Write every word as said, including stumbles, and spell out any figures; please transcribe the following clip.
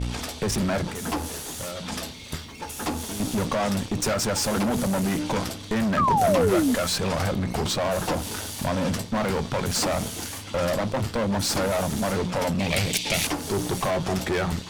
esimerkin, joka itse asiassa oli muutama viikko ennen kuin tämä hyökkäys silloin helmikuussa alkoi. Mä olin Mariupolissa raportoimassa ja Mariupol on mulle tuttu kaupunki ja